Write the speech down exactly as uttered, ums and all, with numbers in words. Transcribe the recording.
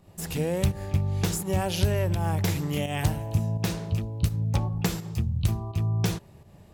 Снежинок нет.